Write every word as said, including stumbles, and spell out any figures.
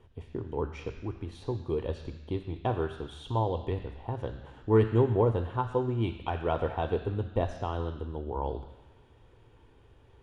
If your lordship would be so good as to give me ever so small a bit of heaven, were it no more than half a league, I'd rather have it than the best island in the world.